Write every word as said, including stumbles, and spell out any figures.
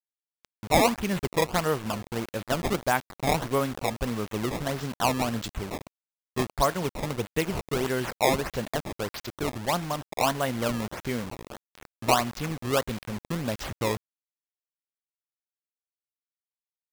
Valentin is the co-founder of Monthly, a venture-backed, fast-growing company revolutionizing online education. We've partnered with some of the biggest creators, artists, and experts to build one-month online learning experiences. Valentin grew up in Cancun, Mexico,